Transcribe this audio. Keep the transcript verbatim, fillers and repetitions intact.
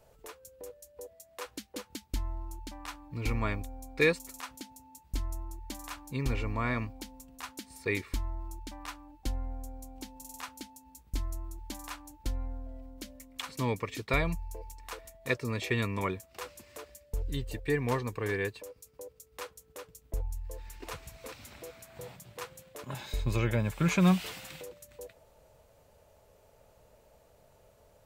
Нажимаем тест и нажимаем Save. Снова прочитаем. Это значение ноль. И теперь можно проверять. Зажигание включено.